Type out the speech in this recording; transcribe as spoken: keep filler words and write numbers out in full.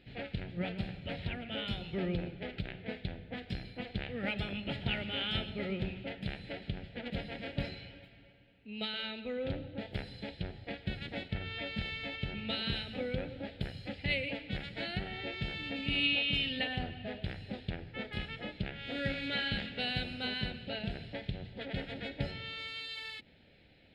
Run the Paramount broom. Run the Paramount broom. My broom. My broom. Hey, I love. Remember my birth.